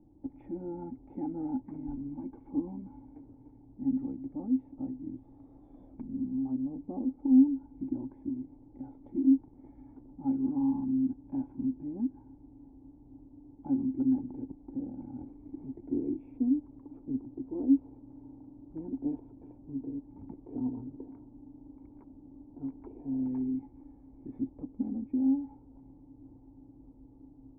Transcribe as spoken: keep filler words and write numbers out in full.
Camera and microphone, Android device. I use my mobile phone, Galaxy S two. I run F M P N. I've implemented uh, integration into the device and F M P command. Okay, this is Top Manager.